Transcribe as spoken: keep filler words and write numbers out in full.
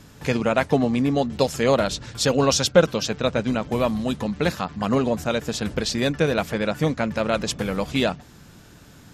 que durará como mínimo doce horas. Según los expertos, se trata de una cueva muy compleja. Manuel González es el presidente de la Federación Cántabra de Espeleología.